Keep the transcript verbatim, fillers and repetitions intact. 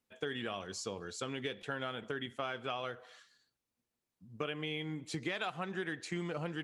thirty dollars silver. Some to get turned on at thirty-five dollars. But I mean, to get one hundred or two hundred